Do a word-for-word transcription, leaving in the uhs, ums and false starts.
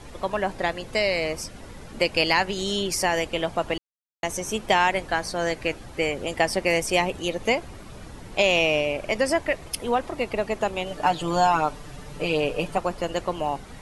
como los trámites de que la visa, de que los papeles necesitar en caso de que te, en caso de que decidas irte. Eh, entonces, cre- igual porque creo que también ayuda eh, esta cuestión de como